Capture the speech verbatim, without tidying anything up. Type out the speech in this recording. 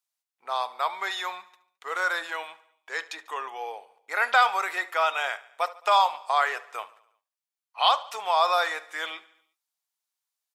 நாம் நம்மையும் பிறரையும் தேற்றிக்கொள்வோம். இரண்டாம் வருகைக்கான பத்தாம் ஆயத்தம். ஆத்தும ஆதாயத்தில்